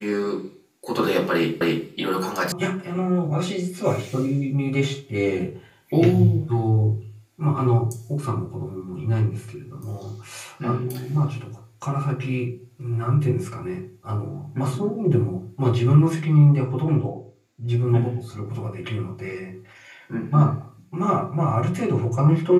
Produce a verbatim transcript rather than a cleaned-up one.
いうことで、やっぱり、いろいろ考えていや、あの、私実は一人身でして、おえっと、まあ、あの、奥さんも子供もいないんですけれども、あの、まあ、ちょっとここから先、なんていうんですかね、あの、まあ、そういう意味でも、まあ、自分の責任でほとんど自分のことをすることができるので、まあ、まあ、まあ、ある程度他の人